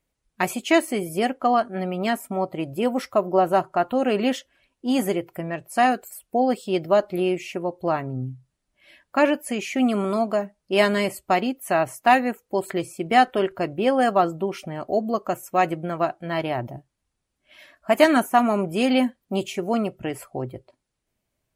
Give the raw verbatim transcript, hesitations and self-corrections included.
А сейчас из зеркала на меня смотрит девушка, в глазах которой лишь изредка мерцают всполохи едва тлеющего пламени. Кажется, еще немного, и она испарится, оставив после себя только белое воздушное облако свадебного наряда. Хотя на самом деле ничего не происходит.